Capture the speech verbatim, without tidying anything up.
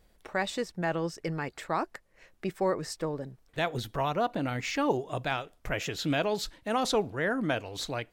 precious metals in my truck before it was stolen. That was brought up in our show about precious metals and also rare metals like